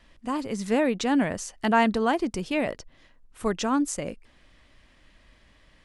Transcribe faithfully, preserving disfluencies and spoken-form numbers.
"That is very generous, and I am delighted to hear it, for John's sake."